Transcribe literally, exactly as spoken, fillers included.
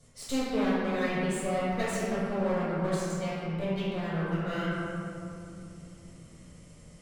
Stoop down, Mary, he said, pressing the cord on the horse's neck and bending down over her.